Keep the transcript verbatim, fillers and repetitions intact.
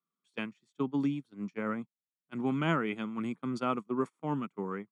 understand she still believes in Jerry, and will marry him when he comes out of the reformatory.